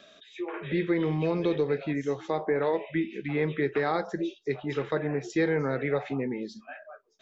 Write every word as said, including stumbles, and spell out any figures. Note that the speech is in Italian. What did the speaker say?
Vivo in un mondo dove chi lo fa per hobby riempie teatri e chi lo fa di mestiere non arriva a fine mese.